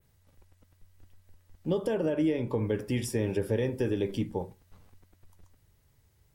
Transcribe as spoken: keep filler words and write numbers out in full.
No tardaría en convertirse en referente del equipo.